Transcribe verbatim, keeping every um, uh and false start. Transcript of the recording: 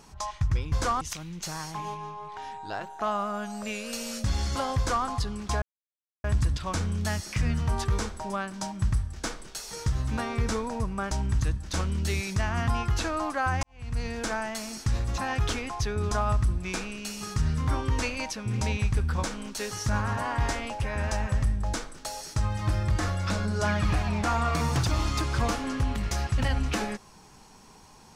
ไม่ต้องสนใจและตอนนี้โลกร้อนจนเกินจะทนหนักขึ้นทุกวันไม่รู้ว่ามันจะทนได้นานอีกเท่าไรเมื่อไรถ้าคิดจะรอพรุ่งนี้พรุ่งนี้ถ้ามีก็คงจะสายเกินพลังเราทุกทุกคนนั่นคือ